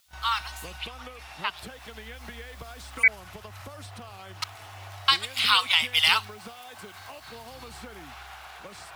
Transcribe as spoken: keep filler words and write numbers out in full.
The Thunder have taken the N B A by storm for the first time. The N B A champion resides in Oklahoma City.